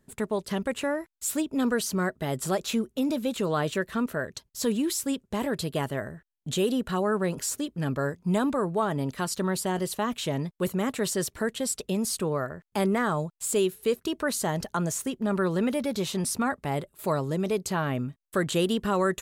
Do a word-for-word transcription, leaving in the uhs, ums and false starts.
comfortable temperature? Sleep Number Smart Beds let you individualize your comfort so you sleep better together. J D Power ranks Sleep Number number one in customer satisfaction with mattresses purchased in-store. And now, save fifty percent on the Sleep Number Limited Edition Smart Bed for a limited time. For J D Power